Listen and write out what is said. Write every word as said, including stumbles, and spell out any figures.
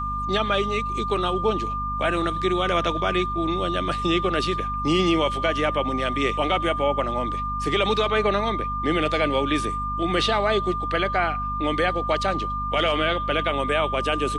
nyama yenye iko na ugonjwa? Wale unafikiri wale watakubali kununua nyama yenye iko na shida? Nyinyi wafugaji hapa mniambie, wangapi hapa wako na ng'ombe? Si kila mtu hapa iko na ng'ombe? Mimi nataka niwaulize, umeshawahi kupeleka ng'ombe yako kwa chanjo? Wale wamepeleka ng'ombe yao kwa chanjo